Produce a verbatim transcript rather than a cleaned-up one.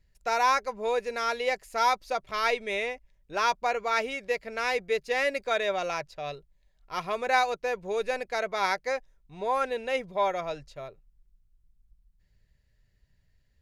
रेस्तराँक भोजनालयक साफ सफाइमे लापरवाही देखनाइ बेचैन करयवला छल आ हमरा ओतय भोजन करबाक मन नहि भऽ रहल छल।